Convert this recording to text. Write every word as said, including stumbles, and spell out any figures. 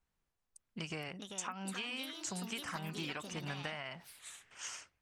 이게 이게 장기, 장기, 중기, 중기, 단기 단기 이렇게 이렇게 있는데, 있는데